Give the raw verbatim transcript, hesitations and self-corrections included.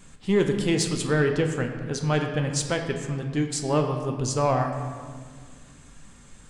Here the case was very different, as might have been expected from the Duke's love of the bizarre.